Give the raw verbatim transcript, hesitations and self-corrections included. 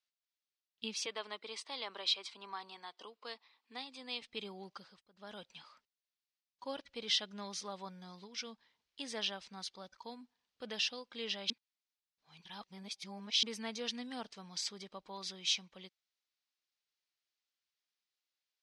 И все давно перестали обращать внимание на трупы, найденные в переулках и в подворотнях. Корт перешагнул зловонную лужу и, зажав нос платком, подошел к лежащему безнадежно мертвому, судя по ползающим по лицу.